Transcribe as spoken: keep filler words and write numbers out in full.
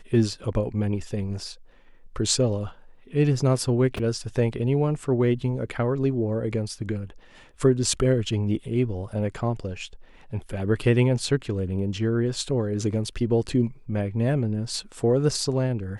is about many things. Priscilla, it is not so wicked as to thank anyone for waging a cowardly war against the good, for disparaging the able and accomplished, and fabricating and circulating injurious stories against people too magnanimous for the slander